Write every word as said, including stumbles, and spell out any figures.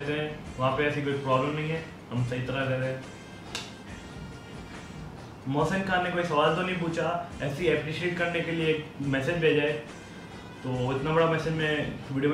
वहाँ पे ऐसी कोई प्रॉब्लम नहीं है, हम सही तरह दे रहे हैं। मोहसिन खान ने कोई सवाल तो नहीं पूछा, ऐसी अप्रिशिएट करने के लिए एक मैसेज भेजा है, तो इतना बड़ा मैसेज मैं वीडियो